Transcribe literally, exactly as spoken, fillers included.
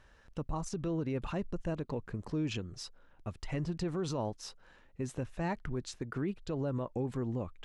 The possibility of hypothetical conclusions, of tentative results, is the fact which the Greek dilemma overlooked.